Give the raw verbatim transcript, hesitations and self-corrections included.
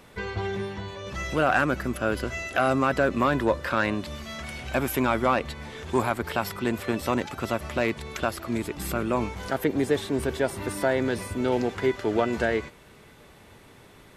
Well, I am a composer. Um, I don't mind what kind. Everything I write will have a classical influence on it because I've played classical music for so long. I think musicians are just the same as normal people. One day